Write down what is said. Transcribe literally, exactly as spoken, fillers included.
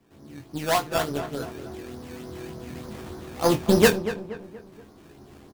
You walked out of the church. I was convicted.